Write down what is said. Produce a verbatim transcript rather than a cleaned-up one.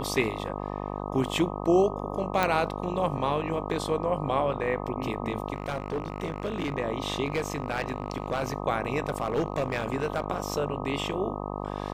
Ou seja, curtiu pouco comparado com o normal de uma pessoa normal, né? Porque teve que estar todo o tempo ali, né? Aí chega a cidade de quase quarenta, fala, opa, minha vida tá passando, deixa eu